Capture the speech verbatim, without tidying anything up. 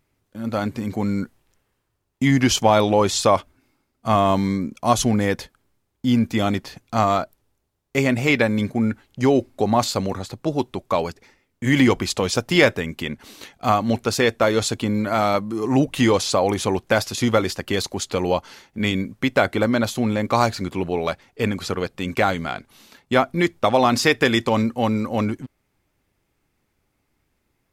jotain niin kuin Yhdysvalloissa um, asuneet intiaanit, uh, eihän heidän niin kuin joukko massamurhasta puhuttu kauhean. Yliopistoissa tietenkin, uh, mutta se, että jossakin uh, lukiossa olisi ollut tästä syvällistä keskustelua, niin pitää kyllä mennä suunnilleen kahdeksankymmentäluvulle ennen kuin se ruvettiin käymään. Ja nyt tavallaan setelit on, on, on